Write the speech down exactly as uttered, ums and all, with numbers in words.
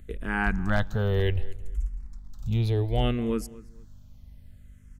Add record. User one was